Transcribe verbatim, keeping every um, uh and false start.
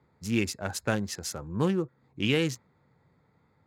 здесь останься со мною, и я из